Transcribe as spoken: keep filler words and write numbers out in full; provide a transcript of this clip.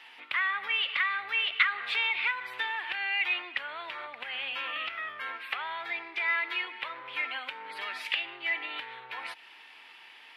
Owie, owie, ouch, it helps the hurting go away. Falling down, you bump your nose or skin your knee or